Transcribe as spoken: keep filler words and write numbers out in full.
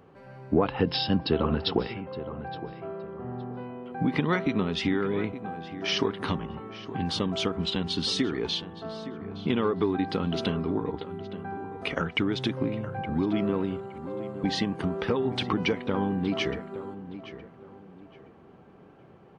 What had sent it on its way? We can recognize here a shortcoming, in some circumstances serious, in our ability to understand the world. Characteristically, willy-nilly, we seem compelled to project our own nature.